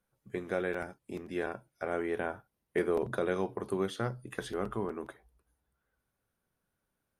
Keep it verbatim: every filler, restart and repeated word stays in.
Bengalera, hindia, arabiera edo galego-portugesa ikasi beharko genuke.